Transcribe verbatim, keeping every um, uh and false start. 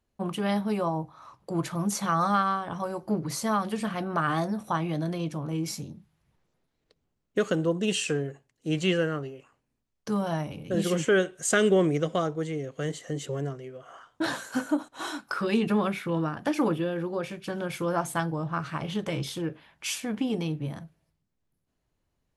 我们这边会有古城墙啊，然后有古巷，就是还蛮还原的那一种类型。有很多历史遗迹在那里。对，那如果历史是三国迷的话，估计也会很喜欢那里吧。可以这么说吧。但是我觉得，如果是真的说到三国的话，还是得是赤壁那边。